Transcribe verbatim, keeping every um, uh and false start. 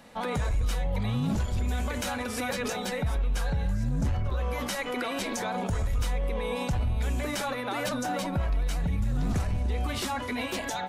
जे कोई शक नहीं